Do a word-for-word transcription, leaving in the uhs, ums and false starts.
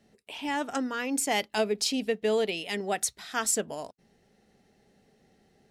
have a mindset of achievability and what's possible.